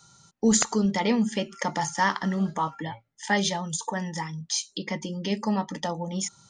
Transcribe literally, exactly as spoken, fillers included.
Us contaré un fet que passà en un poble, fa ja uns quants anys, i que tingué com a protagonista